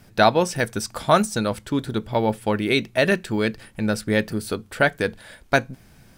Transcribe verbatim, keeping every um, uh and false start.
doubles have this constant of two to the power of forty-eight added to it, and thus we had to subtract it. But